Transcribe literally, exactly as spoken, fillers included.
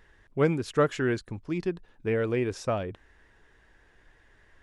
When the structure is completed, they are laid aside.